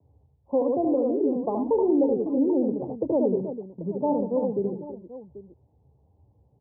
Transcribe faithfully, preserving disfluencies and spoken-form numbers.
హోటల్లోని ఈ పంపు నీళ్ళ రుచిని నేను పట్టుకోలేదు, అధికారంతో ఉంటుంది.